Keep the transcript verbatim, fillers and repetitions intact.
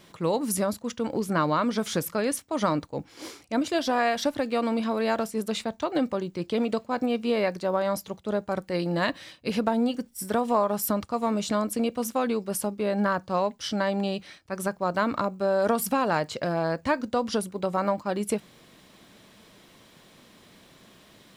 klub, w związku z czym uznałam, że wszystko jest w porządku. Ja myślę, że szef regionu Michał Jaros jest doświadczonym politykiem i dokładnie wie, jak działają struktury partyjne i chyba nikt zdroworozsądkowo myślący nie pozwoliłby sobie na to, przynajmniej tak zakładam, aby rozwalać e, tak dobrze zbudowaną koalicję.